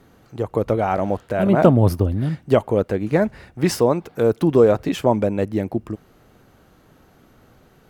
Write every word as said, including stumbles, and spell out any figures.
gyakorlatilag áramot termel. Mint a mozdony, nem? Gyakorlatilag igen. Viszont tud olyat is, van benne egy ilyen kuplung